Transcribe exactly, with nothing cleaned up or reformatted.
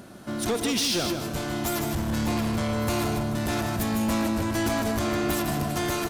Scottish.